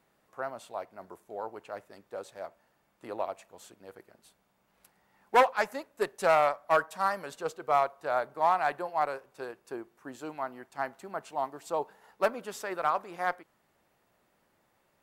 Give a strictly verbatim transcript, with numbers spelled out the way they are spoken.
premise like number four, which I think does have theological significance. Well, I think that uh, our time is just about uh, gone. I don't want to, to, to presume on your time too much longer, so let me just say that I'll be happy